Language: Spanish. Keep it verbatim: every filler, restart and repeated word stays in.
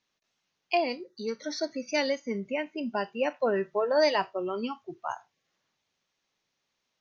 Él y otros oficiales sentían simpatía por el pueblo de la Polonia ocupada.